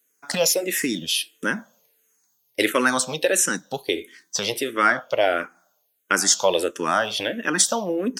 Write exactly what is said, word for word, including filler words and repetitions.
criação de filhos, né? Ele falou um negócio muito interessante, porque se a gente vai para as escolas atuais, né, elas estão muito